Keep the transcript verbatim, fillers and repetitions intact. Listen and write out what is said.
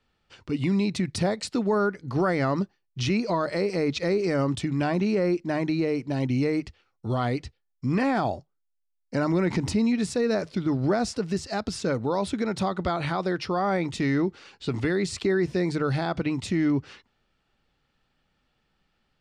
But you need to text the word Graham, G R A H A M, to nine eight nine eight nine eight right now. And I'm going to continue to say that through the rest of this episode. We're also going to talk about how they're trying to, some very scary things that are happening to